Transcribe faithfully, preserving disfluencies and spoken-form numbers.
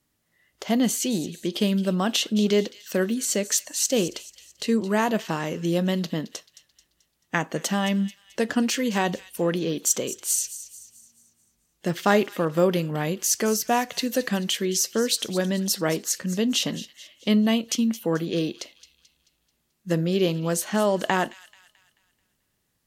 Tennessee became the much-needed thirty-sixth state to ratify the amendment. At the time, the country had forty-eight states. The fight for voting rights goes back to the country's first Women's Rights Convention in nineteen forty-eight. The meeting was held at